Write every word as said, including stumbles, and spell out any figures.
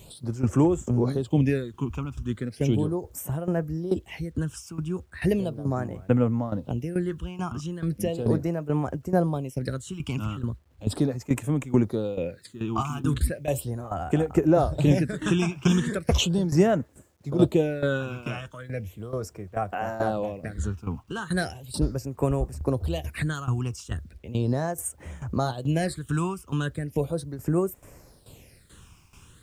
درتو الفلوس وحياتكم ديال كامله في الديك في الاستوديو. كنقولوا سهرنا بالليل حياتنا في الاستوديو حلمنا بالماني حلمنا بالماني غنديروا اللي بغينا جينا من الثاني ودينا بالماني دينا الماني صافي هادشي اللي كاين في الحلمه. حيت كاين حيت كيفهم كيقول لك اه هذوك باس لينا لا كاين كاين اللي كيطرطقش ديما مزيان كيقول لك كيعيقوا علينا بالفلوس كيداك اه اكزاكتومون. لا حنا باش نكونوا باش نكونوا كلاع حنا راه ولاد الشعب يعني ناس ما عندناش الفلوس وما كنفوحوش بالفلوس